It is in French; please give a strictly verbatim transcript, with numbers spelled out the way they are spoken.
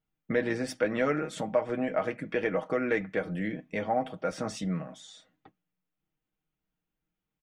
Mais les Espagnols sont parvenus à récupérer leurs collègues perdus et rentrent à Saint-Simmons.